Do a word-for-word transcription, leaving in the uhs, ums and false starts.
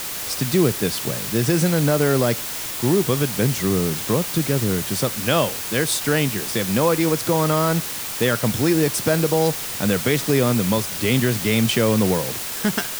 is to do it this way. This isn't another, like, group of adventurers brought together to something. No, they're strangers. They have no idea what's going on. They are completely expendable, and they're basically on the most dangerous game show in the world.